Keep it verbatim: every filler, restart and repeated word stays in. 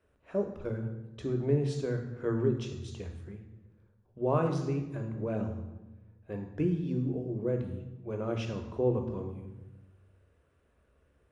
Help her to administer her riches, Geoffrey, wisely and well, and be you all ready when I shall call upon you.